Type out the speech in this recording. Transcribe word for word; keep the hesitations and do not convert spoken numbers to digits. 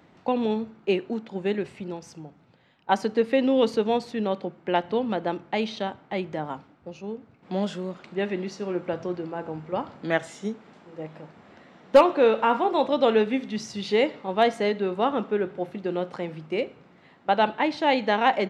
comment et où trouver le financement. À cet effet, nous recevons sur notre plateau Madame Aïcha Aïdara. Bonjour. Bonjour. Bienvenue sur le plateau de Mag Emploi. Merci. D'accord. Donc, euh, avant d'entrer dans le vif du sujet, on va essayer de voir un peu le profil de notre invitée. Madame Aïcha Aïdara est